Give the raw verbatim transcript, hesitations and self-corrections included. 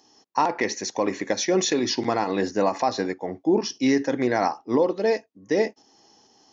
A aquestes qualificacions se li sumaran les de la fase de concurs i determinarà l'ordre de